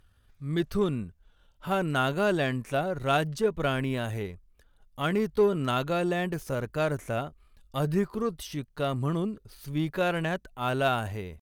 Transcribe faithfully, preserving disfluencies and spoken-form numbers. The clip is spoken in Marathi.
मिथुन हा नागालँडचा राज्य प्राणी आहे आणि तो नागालँड सरकारचा अधिकृत शिक्का म्हणून स्वीकारण्यात आला आहे.